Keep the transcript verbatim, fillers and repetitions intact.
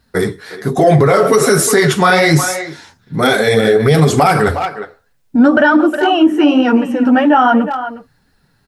Porque com o branco você se sente mais, mais é, menos magra? No branco, sim, sim, eu me sinto melhor. No,